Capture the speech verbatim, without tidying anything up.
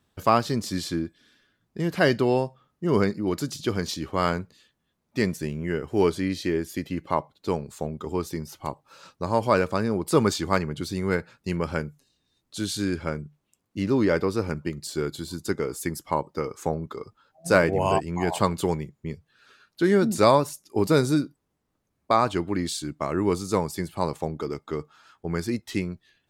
发现其实因为太多，因为我很我自己就很喜欢电子音乐或者是一些 City Pop 这种风格或者 Synth Pop， 然后后来发现我这么喜欢你们，就是因为你们很就是很一路以来都是很秉持的就是这个 Synth Pop 的风格在你们的音乐创作里面，就因为只要我真的是八九不离十吧，如果是这种 Synth Pop 的风格的歌，我每次一听